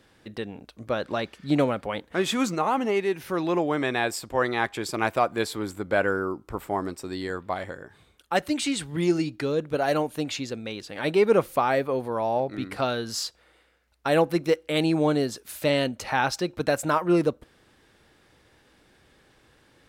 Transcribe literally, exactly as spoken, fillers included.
It didn't, but like, you know my point. I mean, she was nominated for Little Women as supporting actress, and I thought this was the better performance of the year by her. I think she's really good, but I don't think she's amazing. I gave it a five overall mm. because I don't think that anyone is fantastic, but that's not really the